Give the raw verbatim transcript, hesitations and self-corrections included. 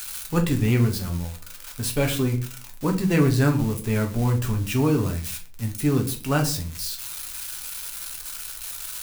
What do they resemble? Especially, what do they resemble if they are born to enjoy life and feel its blessings?